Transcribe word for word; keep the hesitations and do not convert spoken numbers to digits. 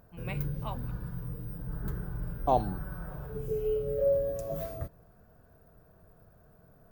ไหมอ่อมอ่อม